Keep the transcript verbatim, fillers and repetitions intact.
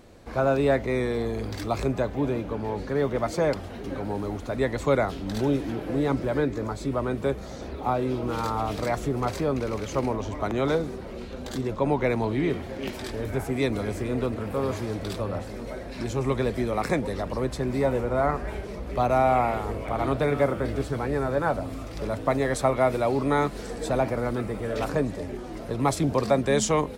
Cada día que la gente acude, y como creo que va a ser, y como me gustaría que fuera muy, muy ampliamente, masivamente, hay una reafirmación de lo que somos los españoles y de cómo queremos vivir. Es decidiendo, decidiendo entre todos y entre todas. Y eso es lo que le pido a la gente, que aproveche el día de verdad para, para no tener que arrepentirse mañana de nada. Que la España que salga de la urna sea la que realmente quiere la gente. Es más importante eso